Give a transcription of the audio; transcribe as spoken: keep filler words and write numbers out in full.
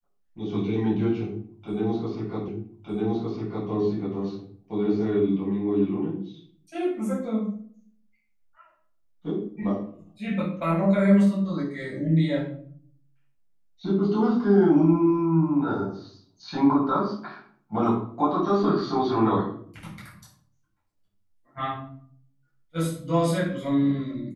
Nosotros tienen veintiocho. Tendremos que hacer, cat- tendremos que hacer catorce y catorce. Podría ser el domingo y el lunes. Sí, perfecto. Sí, va. Sí, pa- para no cargarnos tanto de que un día. Sí, pues tú ves que unas cinco tasks, bueno, cuatro tasks las hacemos en una hora. Ajá. Entonces, doce pues son